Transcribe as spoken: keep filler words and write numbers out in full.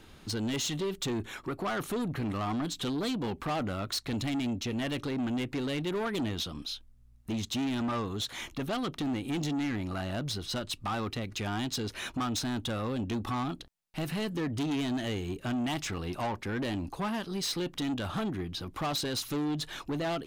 initiative to require food conglomerates to label products containing genetically manipulated organisms. These G M Os, developed in the engineering labs of such biotech giants as Monsanto and DuPont, have had their D N A unnaturally altered and quietly slipped into hundreds of processed foods without